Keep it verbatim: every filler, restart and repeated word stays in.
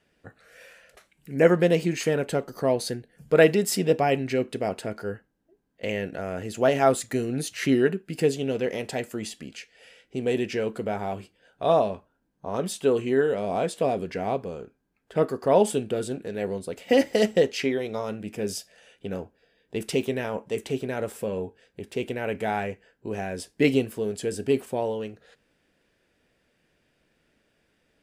Never been a huge fan of Tucker Carlson, but I did see that Biden joked about Tucker, and uh, his White House goons cheered because, you know, they're anti-free speech. He made a joke about how, he, oh, I'm still here, uh, I still have a job, but Tucker Carlson doesn't, and everyone's like, heh heh heh, cheering on because, you know, they've taken out, they've taken out a foe, they've taken out a guy who has big influence, who has a big following.